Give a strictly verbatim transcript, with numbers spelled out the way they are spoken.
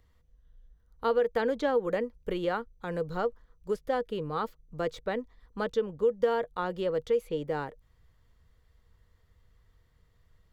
அவர் தனுஜாவுடன் பிரியா, அனுபவ், குஸ்தாகி மாஃப், பச்பன் மற்றும் குட்-தார் ஆகியவற்றை செய்தார்.